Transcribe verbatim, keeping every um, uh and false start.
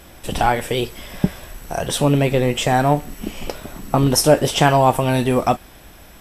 photography. I just want to make a new channel. I'm going to start this channel off. I'm going to do up